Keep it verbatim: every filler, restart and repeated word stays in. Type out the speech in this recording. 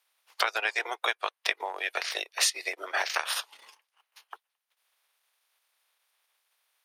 Doeddwn i ddim yn gwybod dim mwy felly es i ddim ymhellach.